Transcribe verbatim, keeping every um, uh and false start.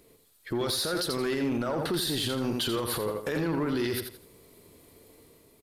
He was certainly in no position to offer any relief.